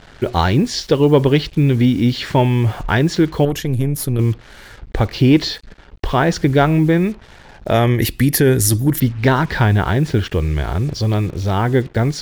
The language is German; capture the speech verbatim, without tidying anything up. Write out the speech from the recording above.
eins darüber berichten, wie ich vom Einzelcoaching hin zu einem Paketpreis gegangen bin. Ähm, ich biete so gut wie gar keine Einzelstunden mehr an, sondern sage ganz